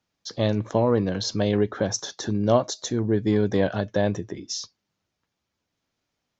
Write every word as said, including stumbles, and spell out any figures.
and foreigners may request to not to reveal their identities.